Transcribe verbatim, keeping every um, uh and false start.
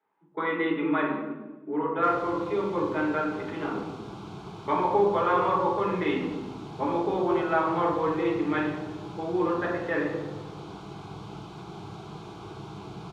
koye leydi Mali wuro Dartol fiyogol gandal fitina Bamako ko laamorgo kon leydi Bamako woni laamorgo leydi Mali ko wuro tati cele